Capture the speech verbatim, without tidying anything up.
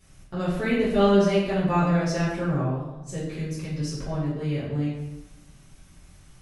"I'm afraid the fellows ain't going to bother us after all," said Coonskin disappointedly at length.